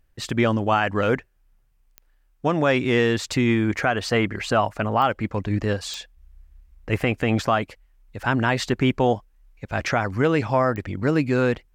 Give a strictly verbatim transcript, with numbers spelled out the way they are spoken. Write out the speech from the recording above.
is to be on the wide road. One way is to try to save yourself, and a lot of people do this. They think things like, if I'm nice to people, if I try really hard to be really good,